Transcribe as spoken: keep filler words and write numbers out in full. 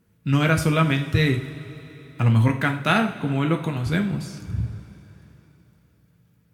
no era solamente a lo mejor cantar como hoy lo conocemos.